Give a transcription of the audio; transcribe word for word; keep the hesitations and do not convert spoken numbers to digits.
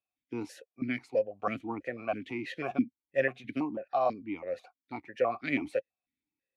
this next level breath work and meditation and energy development. Um, to be honest, Doctor John, I am sick.